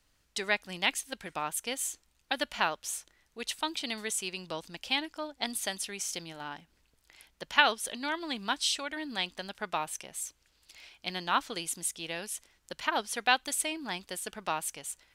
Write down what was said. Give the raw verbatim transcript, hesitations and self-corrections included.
Directly next to the proboscis are the palps, which function in receiving both mechanical and sensory stimuli. The palps are normally much shorter in length than the proboscis. In Anopheles mosquitoes, the palps are about the same length as the proboscis,